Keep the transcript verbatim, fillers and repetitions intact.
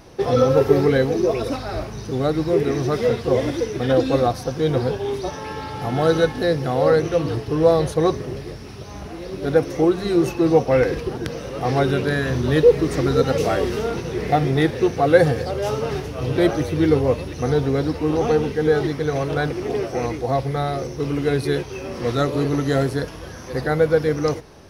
বন্ধ কৰিব লাগিব। যোগাযোগৰ ব্যৱস্থাৰ ক্ষেত্ৰত মানে অকল ৰাস্তাটোৱেই নহয়, আমাৰ যাতে গাঁৱৰ একদম ভিতৰুৱা অঞ্চলত যাতে ফ'ৰ জি ইউজ কৰিব পাৰে, আমাৰ যাতে নেটটো চবে যাতে পায়, কাৰণ নেটটো পালেহে গোটেই পৃথিৱীৰ লগত মানে যোগাযোগ কৰিব পাৰিব। কেলৈ আজিকালি অনলাইন পঢ়া শুনা কৰিবলগীয়া হৈছে, বজাৰ কৰিবলগীয়া হৈছে, সেইকাৰণে যাতে এইবিলাক